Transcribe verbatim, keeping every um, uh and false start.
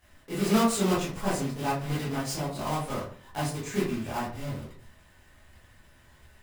It was not so much a present that I permitted myself to offer as the tribute I paid.